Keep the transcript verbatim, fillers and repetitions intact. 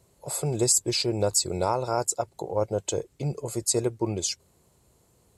Offen lesbische Nationalratsabgeordnete inoffizielle Bundessprache.